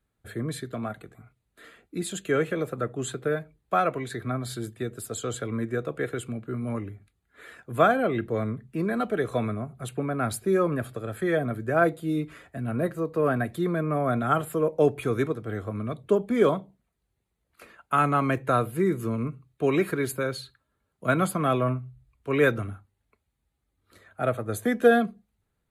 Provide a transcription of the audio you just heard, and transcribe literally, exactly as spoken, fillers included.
διαφήμιση ή το marketing. Ίσως και όχι, αλλά θα τα ακούσετε πάρα πολύ συχνά να συζητιέται στα social media, τα οποία χρησιμοποιούμε όλοι. Viral λοιπόν είναι ένα περιεχόμενο, ας πούμε ένα αστείο, μια φωτογραφία, ένα βιντεάκι, ένα ανέκδοτο, ένα κείμενο, ένα άρθρο, οποιοδήποτε περιεχόμενο, το οποίο αναμεταδίδουν πολλοί χρήστες ο ένας τον άλλον πολύ έντονα. Άρα φανταστείτε